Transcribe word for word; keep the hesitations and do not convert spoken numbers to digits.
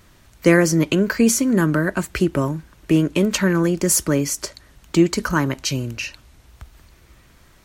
There is an increasing number of people being internally displaced due to climate change.